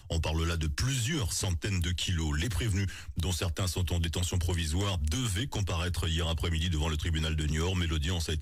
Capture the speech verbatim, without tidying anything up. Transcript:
On parle là de plusieurs centaines de kilos. Les prévenus, dont certains sont en détention provisoire, devaient comparaître hier après-midi devant le tribunal de Niort, mais l'audience a été